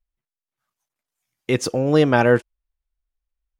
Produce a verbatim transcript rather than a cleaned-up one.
it's only a matter of